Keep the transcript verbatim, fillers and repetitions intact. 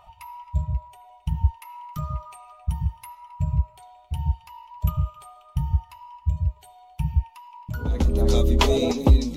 Coffee bean.